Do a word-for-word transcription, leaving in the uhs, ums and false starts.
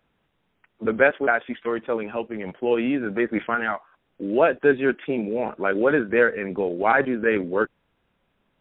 the best way I see storytelling helping employees is basically finding out what does your team want? Like, what is their end goal? Why do they work?